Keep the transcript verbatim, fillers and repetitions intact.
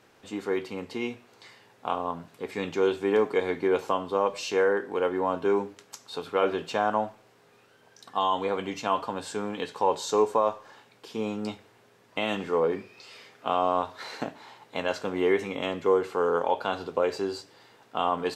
for A T and T. Um, if you enjoyed this video, go ahead and give it a thumbs up, share it, whatever you want to do. Subscribe to the channel. Um, we have a new channel coming soon. It's called Sofa King Android. Uh, and that's going to be everything Android for all kinds of devices. Um, it's